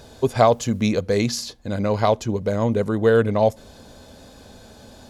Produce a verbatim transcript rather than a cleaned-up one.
both how to be abased and I know how to abound everywhere and in all